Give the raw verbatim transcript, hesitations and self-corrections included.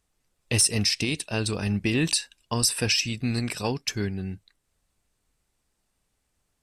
Es entsteht also ein Bild aus verschiedenen Grautönen.